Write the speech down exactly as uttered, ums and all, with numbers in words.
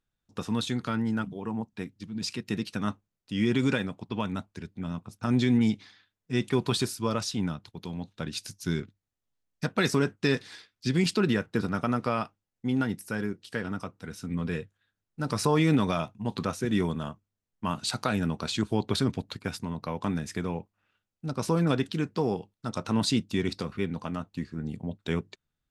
たその瞬間になんか俺を持って自分で意思決定できたなって言えるぐらいの言葉になってるっていうのはなんか単純に影響として素晴らしいなってことを思ったりしつつ、やっぱりそれって自分一人でやってるとなかなかみんなに伝える機会がなかったりするので、なんかそういうのがもっと出せるような、まあ社会なのか手法としてのポッドキャストなのかわかんないですけど、なんかそういうのができるとなんか楽しいって言える人が増えるのかなっていうふうに思ったよって